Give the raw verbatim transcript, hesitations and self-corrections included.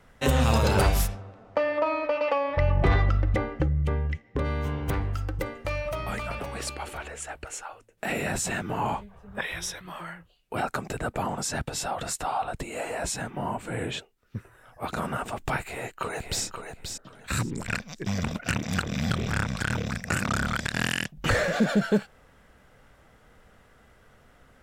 Episode. A S M R. A S M R. Welcome to the bonus episode of Stall, the A S M R version. We're gonna have a packet of grips. Grips.